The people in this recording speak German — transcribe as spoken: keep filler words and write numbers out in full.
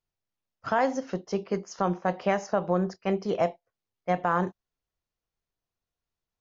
Preise für Tickets vom Verkehrsverbund kennt die App der Bahn.